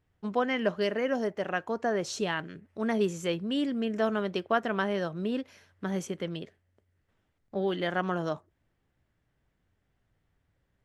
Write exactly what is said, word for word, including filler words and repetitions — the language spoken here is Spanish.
Componen los guerreros de terracota de Xi'an. Unas dieciséis mil, mil doscientos noventa y cuatro, más de dos mil, más de siete mil. Uy, le erramos los dos.